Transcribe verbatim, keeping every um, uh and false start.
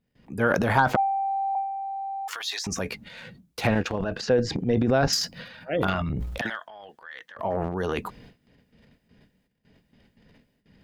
they're they're half first season's like ten or twelve episodes, maybe less. Right. Um, and they're all great. They're all really cool.